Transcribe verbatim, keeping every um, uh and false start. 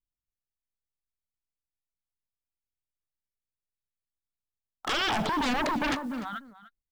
اه اكيد، يعني ممكن يكون حد معرفش.